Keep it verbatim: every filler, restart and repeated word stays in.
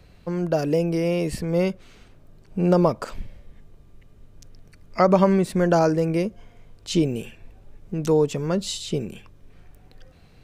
हम डालेंगे इसमें नमक। अब हम इसमें डाल देंगे चीनी, दो चम्मच चीनी।